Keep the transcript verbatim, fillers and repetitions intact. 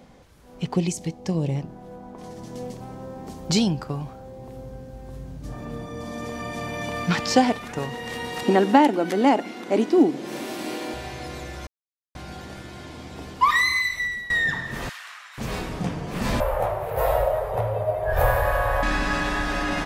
E quell'ispettore? Ginko? Ma certo! In albergo a Bel Air eri tu!